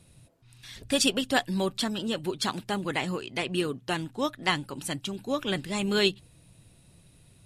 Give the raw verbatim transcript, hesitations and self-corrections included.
Thưa chị Bích Thuận, một trong những nhiệm vụ trọng tâm của Đại hội đại biểu toàn quốc Đảng Cộng sản Trung Quốc lần thứ hai mươi